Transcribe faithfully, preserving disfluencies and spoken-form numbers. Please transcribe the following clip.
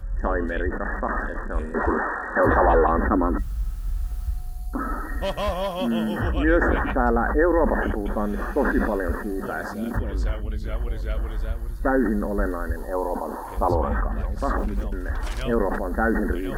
tai merisassa, että se on, se on tavallaan saman. Mm, myös täällä Euroopassa puhutaan tosi paljon siitä, että miten täysin olennainen Euroopan talouden kannalta. Eurooppa on täysin riippuvainen